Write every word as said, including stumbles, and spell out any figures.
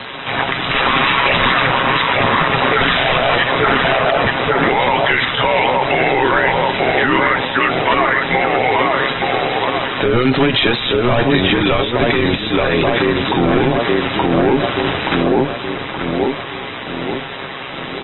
Walk and talk boring. You should fight more. Don't we just like when you lost the game slide? Cool, cool, cool, cool.